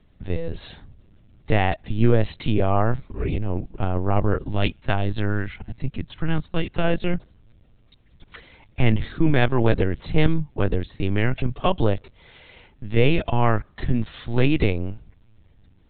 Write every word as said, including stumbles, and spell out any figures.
viz. That U S T R, or, you know, uh, Robert Lighthizer, I think it's pronounced Lighthizer, and whomever, whether it's him, whether it's the American public, they are conflating